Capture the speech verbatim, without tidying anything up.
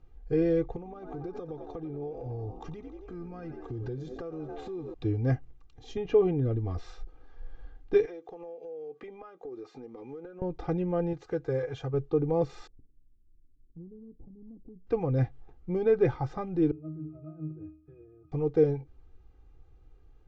えー、このマイク出たばっかりのクリップマイクデジタルツーっていうね新商品になります。でこのピンマイクをですね今胸の谷間につけて喋っております。胸の谷間といってもね胸で挟んでいるわけではないので、えー、その点